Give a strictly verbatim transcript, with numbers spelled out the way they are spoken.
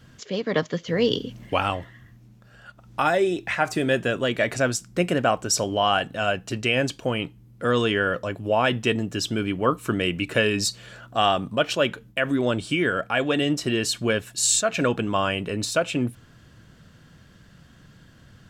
favorite of the three. Wow. I have to admit that, like, because I was thinking about this a lot, uh, to Dan's point earlier, like, why didn't this movie work for me? Because um, much like everyone here, I went into this with such an open mind and such an